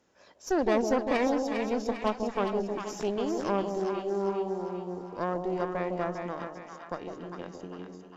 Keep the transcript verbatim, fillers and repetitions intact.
So does your parents really support you for you singing, or do you, or do your parents does not support you in your singing?